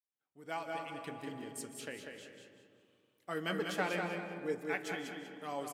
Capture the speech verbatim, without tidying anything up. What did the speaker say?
without the inconvenience of change. I remember chatting with, actually, I was